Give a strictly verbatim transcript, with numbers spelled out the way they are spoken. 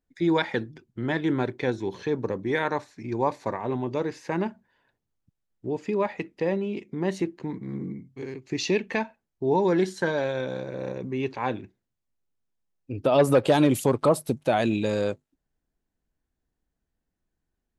في واحد مالي مركزه خبرة بيعرف يوفّر على مدار السنة، وفي واحد تاني ماسك م في شركة وهو لسه بيتعلم. انت قصدك يعني الفوركاست بتاع ال